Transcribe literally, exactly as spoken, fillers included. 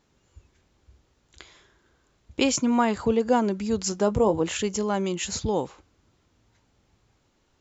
песня мои хулиганы бьют за добро большие дела меньше слов